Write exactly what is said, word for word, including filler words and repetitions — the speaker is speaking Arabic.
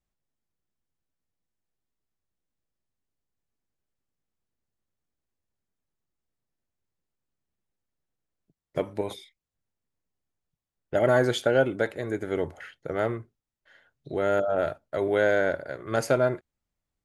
طب بص، لو انا عايز اشتغل باك اند ديفلوبر، تمام، و... ومثلا